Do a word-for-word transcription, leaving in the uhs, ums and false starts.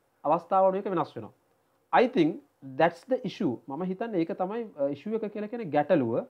අවස්ථාව වල එක වෙනස් වෙනවා. I think that's the issue. මම හිතන්නේ ඒක තමයි issue එක කියලා කියන්නේ ගැටලුව.